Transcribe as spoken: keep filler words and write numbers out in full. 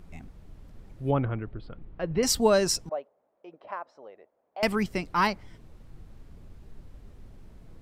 game. one hundred percent. Uh, this was like encapsulated everything. I